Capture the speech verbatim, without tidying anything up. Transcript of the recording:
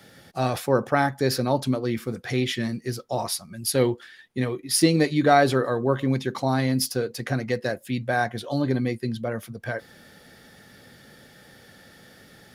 uh, for a practice and ultimately for the patient is awesome. And so, you know, seeing that you guys are, are working with your clients to, to kind of get that feedback is only going to make things better for the pet.